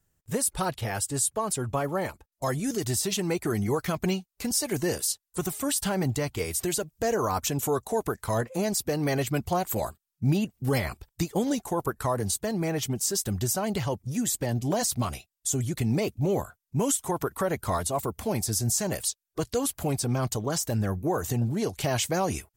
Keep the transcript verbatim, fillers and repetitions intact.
This podcast is sponsored by Ramp. Are you the decision maker in your company? Consider this. For the first time in decades, there's a better option for a corporate card and spend management platform. Meet Ramp, the only corporate card and spend management system designed to help you spend less money so you can make more. Most corporate credit cards offer points as incentives, but those points amount to less than their worth in real cash value.